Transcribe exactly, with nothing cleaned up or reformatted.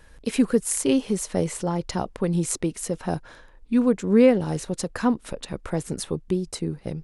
If you could see his face light up when he speaks of her, you would realize what a comfort her presence would be to him.